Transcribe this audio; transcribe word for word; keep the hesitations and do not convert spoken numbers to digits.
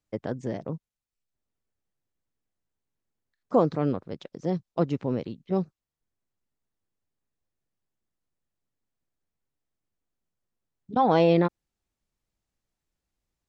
zeta zero contro il norvegese, oggi pomeriggio. No, è una